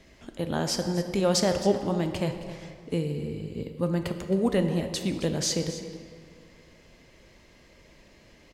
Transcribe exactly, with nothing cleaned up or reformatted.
Eller sådan, at det også er et rum, hvor man kan, øh, hvor man kan bruge den her tvivl eller sætte